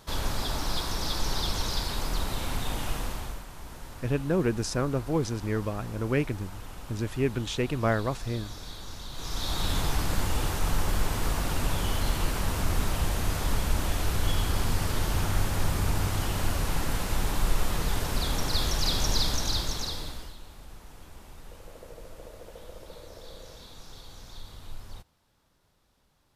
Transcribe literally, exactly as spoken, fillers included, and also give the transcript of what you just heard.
It had noted the sound of voices nearby and awakened him, as if he had been shaken by a rough hand.